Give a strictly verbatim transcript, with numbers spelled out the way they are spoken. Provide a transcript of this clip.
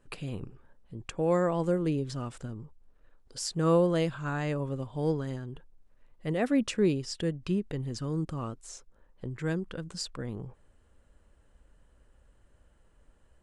came and tore all their leaves off them. The snow lay high over the whole land, and every tree stood deep in his own thoughts and dreamt of the spring.